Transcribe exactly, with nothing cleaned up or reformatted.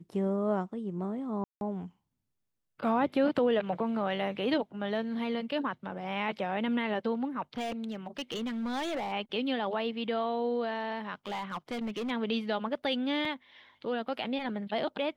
chưa? Có gì mới không? Có chứ, tôi là một con người là kỹ thuật mà lên hay lên kế hoạch mà bà. Trời ơi, năm nay là tôi muốn học thêm nhiều một cái kỹ năng mới á bà, kiểu như là quay video, ờ, hoặc là học thêm về kỹ năng về digital marketing á. Tôi là có cảm giác là mình phải update